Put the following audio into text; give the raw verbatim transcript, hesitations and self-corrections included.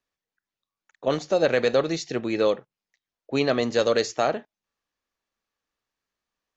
Consta de rebedor-distribuïdor, cuina-menjador estar?